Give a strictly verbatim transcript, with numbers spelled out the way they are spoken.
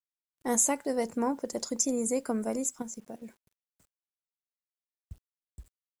Un sac de vêtements peut être utilisé comme valise principale.